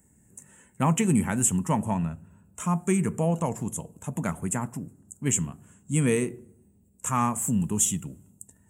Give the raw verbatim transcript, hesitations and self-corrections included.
然后这个女孩子什么状况呢？她背着包到处走，她不敢回家住。为什么？因为她父母都吸毒。